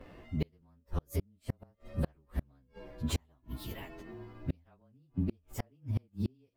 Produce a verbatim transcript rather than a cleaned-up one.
دلمان تازه می شود و روحمان جلا می گیرد. مهربانی بهترین هدیه